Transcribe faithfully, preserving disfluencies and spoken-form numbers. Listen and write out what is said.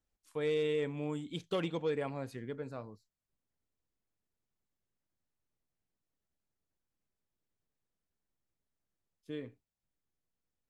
fue muy histórico, podríamos decir. ¿Qué pensás vos? Sí,